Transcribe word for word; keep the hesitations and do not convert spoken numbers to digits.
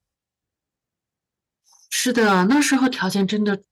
是的，那时候条件真的